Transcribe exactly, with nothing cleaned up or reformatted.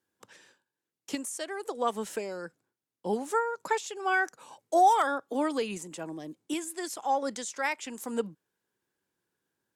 Consider the love affair over, question mark, or, or ladies and gentlemen, is this all a distraction from the